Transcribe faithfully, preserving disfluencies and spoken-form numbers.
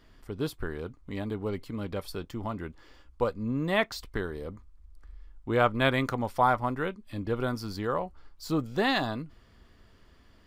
for this period. We ended with accumulated deficit of two hundred. But next period, we have net income of five hundred and dividends of zero. So then